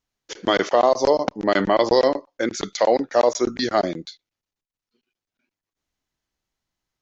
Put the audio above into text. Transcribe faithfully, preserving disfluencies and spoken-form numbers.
My father, my mother, and the town castle behind.